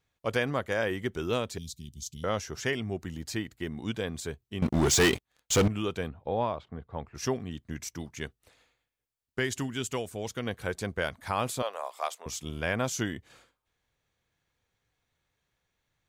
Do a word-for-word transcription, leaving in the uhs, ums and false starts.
Og Danmark er ikke bedre til at skabe større social mobilitet gennem uddannelse end U S A. Sådan lyder den overraskende konklusion i et nyt studie. Bag studiet står forskerne Christian Bernt Carlsson og Rasmus Landersø.